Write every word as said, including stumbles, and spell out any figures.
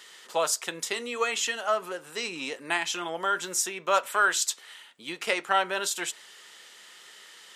plus continuation of the national emergency. But first, U K Prime Minister